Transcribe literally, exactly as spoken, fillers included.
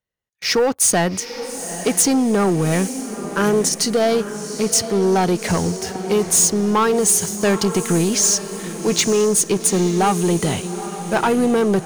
Short said, it's in nowhere, and today it's bloody cold. It's minus thirty degrees, which means it's a lovely day. But I remember